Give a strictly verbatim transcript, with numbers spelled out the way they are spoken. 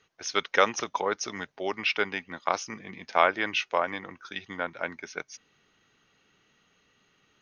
Es wird gern zur Kreuzung mit bodenständigen Rassen in Italien, Spanien und Griechenland eingesetzt.